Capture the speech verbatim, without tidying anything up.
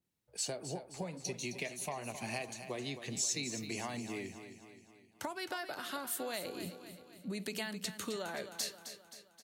So at what point did you get far enough ahead where you can see them behind you? Probably by about halfway, we began to pull out